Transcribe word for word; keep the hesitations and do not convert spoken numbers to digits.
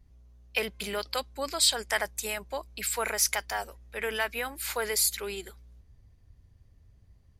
El piloto pudo saltar a tiempo y fue rescatado, pero el avión fue destruido.